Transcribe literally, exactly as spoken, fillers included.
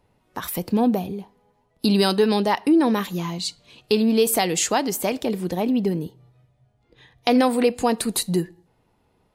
parfaitement belle. Il lui en demanda une en mariage et lui laissa le choix de celle qu'elle voudrait lui donner. Elle n'en voulait point toutes deux.